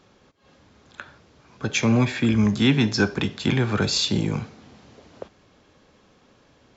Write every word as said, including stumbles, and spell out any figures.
почему фильм девять запретили в россию